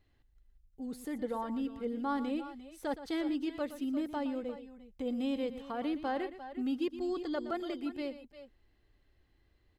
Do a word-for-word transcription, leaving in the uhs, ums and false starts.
उस डरौनी फिल्मा ने सच्चैं मिगी परसीने पाई ओड़े ते न्हेरे थाह्रें पर मिगी भूत लब्भन लगी पे।